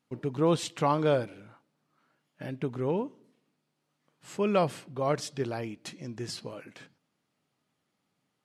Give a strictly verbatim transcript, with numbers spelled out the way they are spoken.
to grow stronger and to grow full of God's delight in this world.